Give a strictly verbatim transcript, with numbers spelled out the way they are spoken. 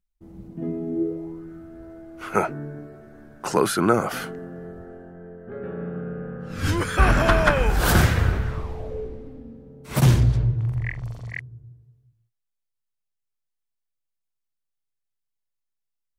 Huh. Close enough.